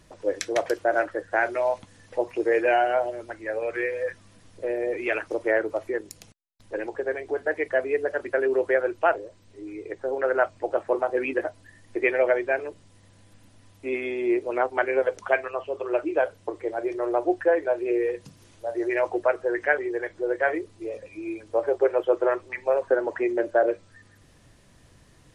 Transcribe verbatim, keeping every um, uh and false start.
pues esto va a afectar a artesanos, costureras, maquilladores eh, y a las propias agrupaciones. Tenemos que tener en cuenta que Cádiz es la capital europea del par, ¿eh? Y esta es una de las pocas formas de vida que tienen los gaditanos y una manera de buscarnos nosotros la vida, porque nadie nos la busca y nadie nadie viene a ocuparse de Cádiz, del empleo de Cádiz, y, y entonces pues nosotros mismos nos tenemos que inventar